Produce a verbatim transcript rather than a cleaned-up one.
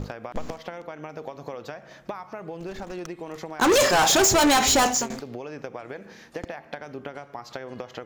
চায় বা দশ টাকার কয়েন বানাতে কত খরচ হয়, বা আপনার বন্ধুদের সাথে যদি কোনো সময় কিন্তু বলে দিতে পারবেন যে একটা এক টাকা দু টাকা পাঁচ টাকা এবং দশ টাকা